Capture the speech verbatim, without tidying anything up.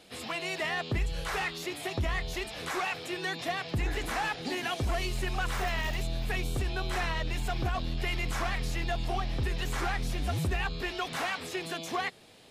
When it happens, factions take actions, drafting their captains, it's happening. I'm raising my status, facing the madness. I'm out gaining traction, avoid the distractions. I'm snapping, no captions, attract